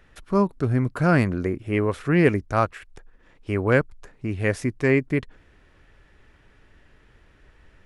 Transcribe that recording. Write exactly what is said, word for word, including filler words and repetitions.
spoke to him kindly. He was really touched. He wept, he hesitated.